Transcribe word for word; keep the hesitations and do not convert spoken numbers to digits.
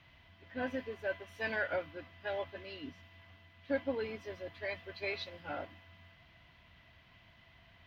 Because it is at the center of the Peloponnese, Tripolis is a transportation hub.